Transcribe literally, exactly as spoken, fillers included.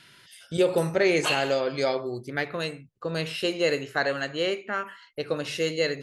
Io compresa lo- li ho avuti, ma è come, come scegliere di fare una dieta, è come scegliere di